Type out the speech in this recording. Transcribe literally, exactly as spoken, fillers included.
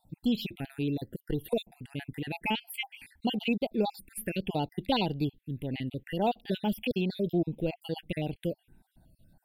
anticipano il coprifuoco durante le vacanze, Madrid lo ha spostato a più tardi, imponendo però la mascherina ovunque all'aperto.